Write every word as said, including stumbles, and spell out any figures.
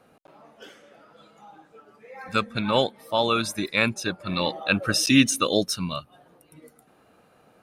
The penult follows the antepenult and precedes the ultima.